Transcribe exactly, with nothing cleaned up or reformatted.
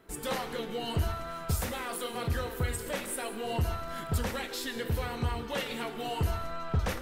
Darker want smiles on my girlfriend's face. I want direction to find my way. I want